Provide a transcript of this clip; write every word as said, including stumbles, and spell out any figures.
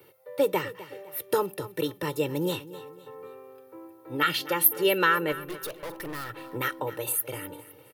Teda v tomto prípade mne. Našťastie máme v byte okná na obe strany.